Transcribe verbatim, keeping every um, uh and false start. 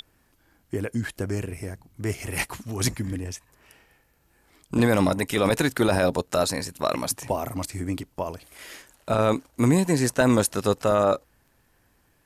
vielä yhtä verheä, vehreä kuin vuosikymmeniä sitten. Nimenomaan, että ne kilometrit kyllä helpottaa siinä sitten varmasti. Varmasti hyvinkin paljon. Öö, mä mietin siis tämmöistä, tota,